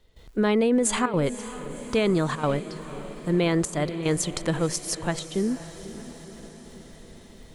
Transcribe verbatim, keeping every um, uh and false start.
My name is Howitt, Daniel Howitt, the man said in answer to the host's question.